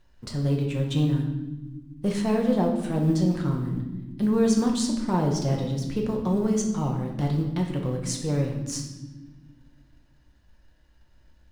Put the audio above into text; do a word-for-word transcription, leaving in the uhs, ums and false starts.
to Lady Georgina. They ferreted out friends in common, and were as much surprised at it as people always are at that inevitable experience.